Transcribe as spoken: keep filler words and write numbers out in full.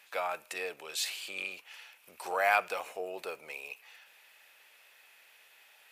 God did was he grabbed a hold of me